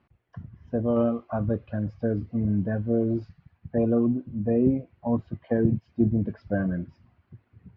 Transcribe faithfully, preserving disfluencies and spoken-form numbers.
Several other canisters in Endeavour's payload bay also carried student experiments.